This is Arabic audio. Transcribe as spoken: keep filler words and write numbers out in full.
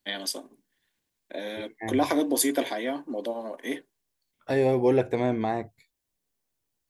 يعني مثلا آه كلها تمام. حاجات بسيطة الحقيقة. موضوع إيه؟ ايوه بقول لك تمام معاك.